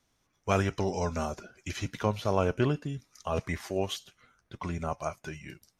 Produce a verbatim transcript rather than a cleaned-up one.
Valuable or not, if he becomes a liability, I'll be forced to clean up after you.